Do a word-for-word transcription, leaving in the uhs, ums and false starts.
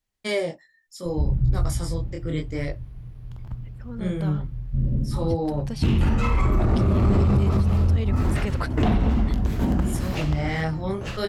で、そう、なんか誘ってくれて。そうなんだ。うん。ちょっとそう。私もその時に向けて、ちょっと体力つけとかないと。そうね、ほんと